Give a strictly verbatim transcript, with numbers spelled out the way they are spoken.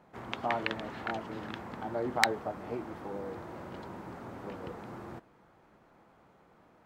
Father has happened. I know you probably fucking hate me for it.